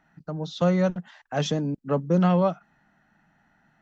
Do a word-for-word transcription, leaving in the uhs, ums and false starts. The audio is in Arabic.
انت مسير عشان ربنا هو